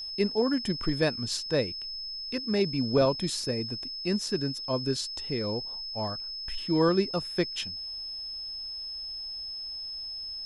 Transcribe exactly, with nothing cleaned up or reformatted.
In order to prevent mistake, it may be well to say that the incidents of this tale are purely a fiction.